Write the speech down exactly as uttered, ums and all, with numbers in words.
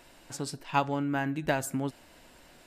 اساس توانمندی دستمزد